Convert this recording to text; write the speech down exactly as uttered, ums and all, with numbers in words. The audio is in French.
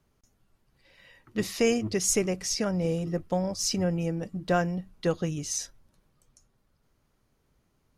Le fait de sélectionner le bon synonyme donne de rise.